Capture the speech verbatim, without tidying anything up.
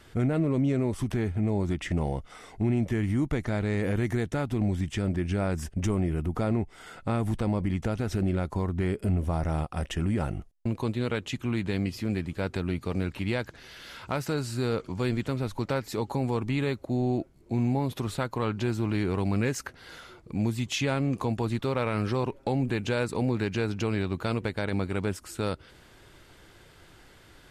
În anul o mie nouă sute nouăzeci și nouă, un interviu pe care regretatul muzician de jazz Johnny Răducanu a avut amabilitatea să ni-l acorde în vara acelui an. În continuarea ciclului de emisiuni dedicate lui Cornel Chiriac, astăzi vă invităm să ascultați o convorbire cu un monstru sacru al jazzului românesc, muzician, compozitor, aranjor, om de jazz, omul de jazz Johnny Răducanu, pe care mă grăbesc să